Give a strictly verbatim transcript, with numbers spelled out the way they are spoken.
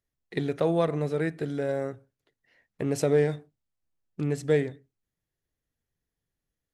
اللي طور نظرية ال- النسبية النسبية.